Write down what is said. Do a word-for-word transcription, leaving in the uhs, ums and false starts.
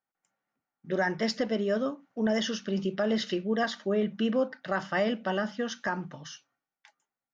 Durante este período, una de sus principales figuras fue el pívot Rafael Palacios Campos.